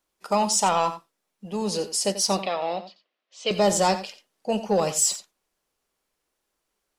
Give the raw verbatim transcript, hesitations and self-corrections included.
Camp Sarrat, douze, sept cent quarante, Sébazac-Concourès